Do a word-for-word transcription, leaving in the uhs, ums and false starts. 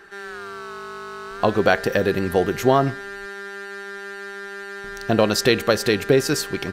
I'll go back to editing voltage one. And on a stage-by-stage basis, we can